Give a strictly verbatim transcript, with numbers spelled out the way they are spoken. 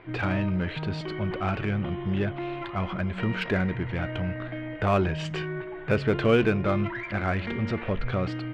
teilen möchtest und Adrian und mir auch eine fünf Sterne Bewertung dalässt. Das wäre toll, denn dann erreicht unser Podcast